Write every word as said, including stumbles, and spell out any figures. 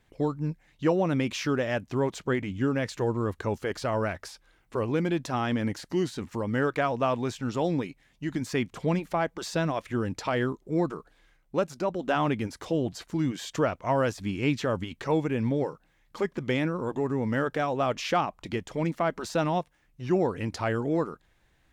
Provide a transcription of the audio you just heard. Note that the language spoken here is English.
important, you'll want to make sure to add throat spray to your next order of Cofix R X. For a limited time and exclusive for America Out Loud listeners only, you can save twenty-five percent off your entire order. Let's double down against colds, flus, strep, R S V, H R V, COVID, and more. Click the banner or go to America Out Loud shop to get twenty-five percent off your entire order.